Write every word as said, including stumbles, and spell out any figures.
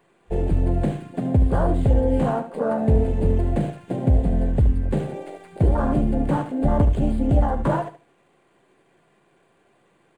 Socially awkward. Do I need some talking medication? Yeah, I got